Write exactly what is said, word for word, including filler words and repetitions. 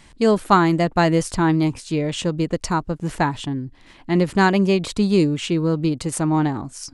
You'll find that by this time next year she'll be the top of the fashion, and if not engaged to you, she will be to someone else.